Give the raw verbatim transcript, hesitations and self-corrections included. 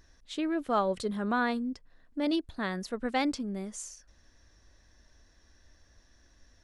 She revolved in her mind many plans for preventing this.